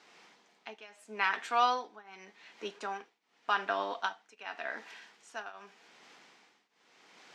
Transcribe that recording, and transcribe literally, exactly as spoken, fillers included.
I guess, natural when they don't bundle up together. So